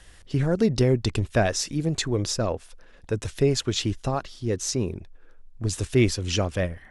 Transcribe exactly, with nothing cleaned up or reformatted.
He hardly dared to confess, even to himself, that the face which he thought he had seen was the face of Javert.